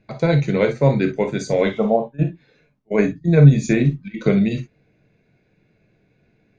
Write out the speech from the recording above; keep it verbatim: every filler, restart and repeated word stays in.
Afin qu'une réforme des professions réglementées pourrait dynamiser l'économie